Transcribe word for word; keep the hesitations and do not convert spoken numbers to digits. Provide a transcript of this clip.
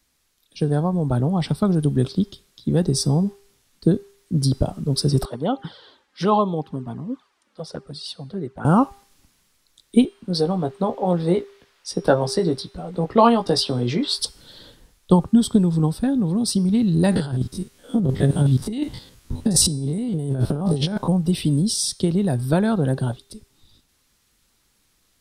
je vais avoir mon ballon à chaque fois que je double-clique qui va descendre de dix pas. Donc ça c'est très bien. Je remonte mon ballon dans sa position de départ et nous allons maintenant enlever cette avancée de dix pas. Donc l'orientation est juste. Donc nous ce que nous voulons faire, nous voulons simuler la gravité. Donc la gravité, pour la simuler, il va falloir déjà qu'on définisse quelle est la valeur de la gravité.